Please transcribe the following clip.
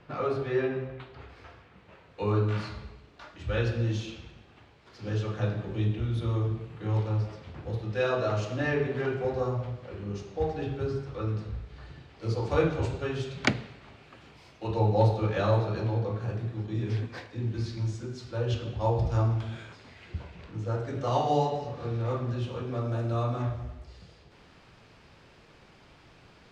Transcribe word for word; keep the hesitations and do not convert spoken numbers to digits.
auswählen und ich weiß nicht, zu welcher Kategorie du so gehört hast. Warst du der, der schnell gewählt wurde, weil du sportlich bist und das Erfolg verspricht? Oder warst du eher so in der Kategorie, die ein bisschen Sitzfleisch gebraucht haben? Es hat gedauert und hoffentlich irgendwann mein Name.